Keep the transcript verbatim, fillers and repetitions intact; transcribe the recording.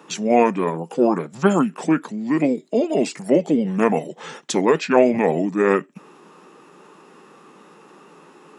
Just wanted to record a very quick little, almost vocal memo to let y'all know that